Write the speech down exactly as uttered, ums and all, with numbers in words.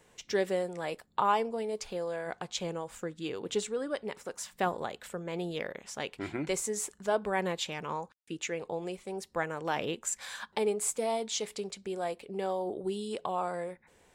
driven, like, I'm going to tailor a channel for you, which is really what Netflix felt like for many years. Like, mm-hmm. this is the Brenna channel featuring only things Brenna likes, and instead shifting to be like, no, we are